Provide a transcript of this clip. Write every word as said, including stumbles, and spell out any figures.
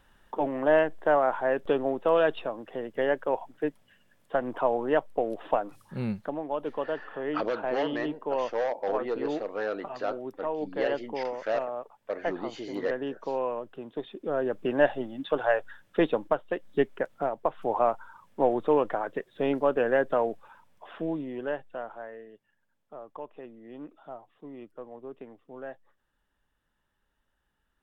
共咧即係話係對澳洲咧長期嘅一個紅色陣頭嘅一部分。嗯。咁我哋覺得佢喺呢個代表澳洲嘅一個誒一行線嘅呢個建築誒入邊咧，係演出係非常不適宜嘅啊，不符合澳洲嘅價值，所以我哋咧就呼籲咧就係誒歌劇院啊，呼籲個澳洲政府咧。